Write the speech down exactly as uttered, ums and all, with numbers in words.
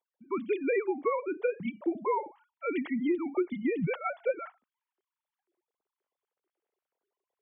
Votre mail encore de Sandy Coco, avec une liaison quotidienne vers Astana.